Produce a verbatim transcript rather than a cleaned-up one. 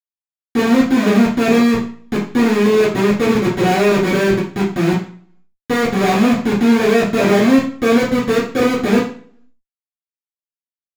पहले तो बहुत सारे पिक्चर मिले या बहुत सारे विक्राय वगैरह दिखती थी, तो ग्रामीण स्थिति वगैरह से हमारी पहले तो देख कर बहुत